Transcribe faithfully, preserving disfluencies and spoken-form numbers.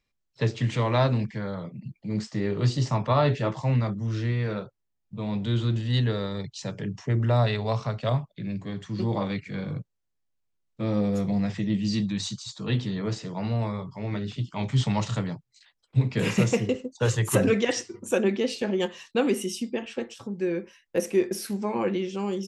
cette culture-là. Donc, euh, donc c'était aussi sympa. Et puis après, on a bougé euh, dans deux autres villes euh, qui s'appellent Puebla et Oaxaca. Et donc, euh, toujours avec. Euh, euh, bon, on a fait des visites de sites historiques et ouais, c'est vraiment, euh, vraiment magnifique. Et en plus, on mange très bien. Donc, euh, ça, c'est, ça, c'est Ça cool. ne gâche, ça ne gâche rien. Non, mais c'est super chouette, je trouve, de... parce que souvent, les gens, ils